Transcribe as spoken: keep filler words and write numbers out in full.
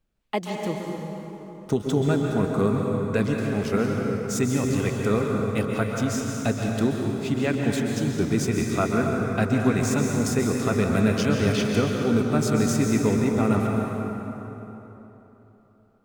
Advito. Pour tourmag point com, David Franjeune, Senior Director, Air Practice, Advito, filiale consulting de B C D Travel, a dévoilé cinq conseils aux travel managers et acheteurs pour ne pas se laisser déborder par l'info.